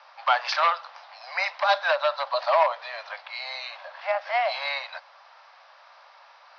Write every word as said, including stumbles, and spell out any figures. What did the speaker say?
Marisol, mi padre la tanto pasado, que tiene tranquila. Ya sé. Tranquila.